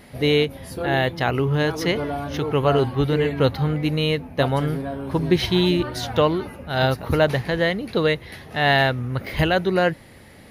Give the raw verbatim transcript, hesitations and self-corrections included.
চালু হয়েছে। শুক্রবার উদ্বোধনের প্রথম দিনে তেমন খুব বেশি স্টল খোলা দেখা যায়নি, তবে খেলাধুলার